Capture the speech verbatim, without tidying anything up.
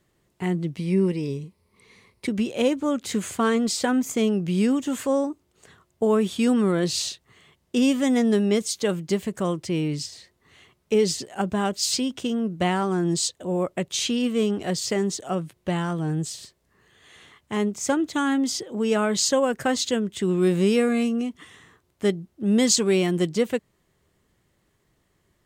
and beauty. To be able to find something beautiful or humorous, even in the midst of difficulties, is about seeking balance or achieving a sense of balance. And sometimes we are so accustomed to revering the misery and the difficulty